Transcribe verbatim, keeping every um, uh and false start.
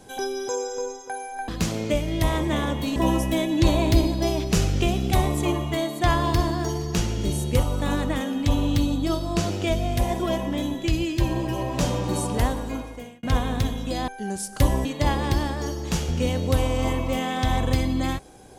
Los convida que vuelve a reinar.